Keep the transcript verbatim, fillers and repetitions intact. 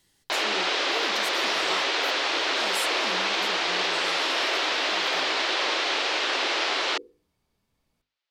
to really just keep alive. Because so many movies are